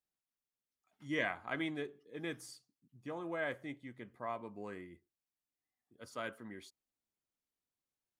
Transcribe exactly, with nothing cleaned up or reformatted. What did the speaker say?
Yeah, I mean, it, and it's the only way I think you could probably, aside from your